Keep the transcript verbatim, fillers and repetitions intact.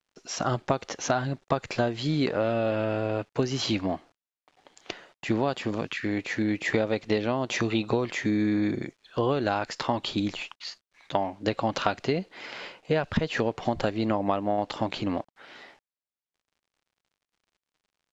ça impacte, ça impacte la vie euh, positivement. Tu vois, tu vois, tu, tu, tu es avec des gens, tu rigoles, tu relaxes, tranquille, tu t'en décontracté, et après tu reprends ta vie normalement, tranquillement.